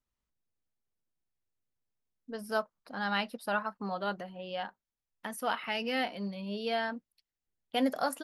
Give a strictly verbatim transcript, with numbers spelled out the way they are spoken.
بالظبط، انا معاكي بصراحة في الموضوع ده. هي اسوأ حاجة ان هي كانت اصلا